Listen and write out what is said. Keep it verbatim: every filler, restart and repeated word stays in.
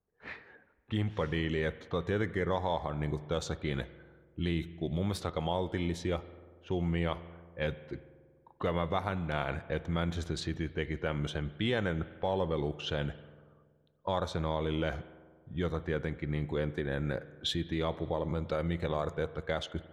kimppadiili. Että tota, tietenkin rahahan niin kuin tässäkin liikkuu. Mun mielestä aika maltillisia summia. Että kyllä mä vähän näen, että Manchester City teki tämmöisen pienen palveluksen Arsenalille, jota tietenkin niin kuin entinen City-apuvalmentaja Mikel Arteta käskytti